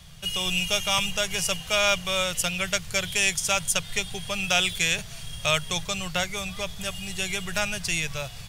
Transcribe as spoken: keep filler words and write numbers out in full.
तो उनका काम था कि सबका संगठक करके एक साथ सबके कूपन डाल के टोकन उठा के उनको अपनी अपनी जगह बिठाना चाहिए था।